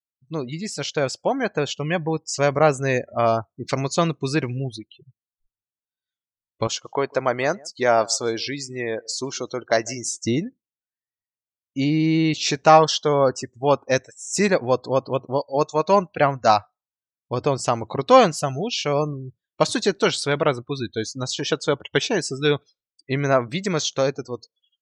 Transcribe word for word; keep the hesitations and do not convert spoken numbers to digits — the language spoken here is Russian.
ну, единственное, что я вспомню, это что у меня был своеобразный а, информационный пузырь в музыке. Потому что в какой-то момент я в своей жизни слушал только один стиль и считал, что, типа, вот этот стиль, вот, вот, вот, вот, вот, вот он прям, да. Вот он самый крутой, он самый лучший, он... По сути, это тоже своеобразный пузырь. То есть насчет своего предпочтения создаю именно видимость, что этот вот